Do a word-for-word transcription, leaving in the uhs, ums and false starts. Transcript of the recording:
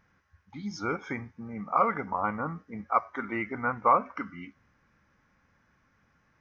Diese finden im Allgemeinen in abgelegenen Waldgebieten.